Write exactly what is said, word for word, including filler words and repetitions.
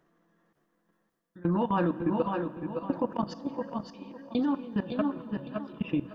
Le moral au plus bas, trop pensif, inenvisageable, indigé.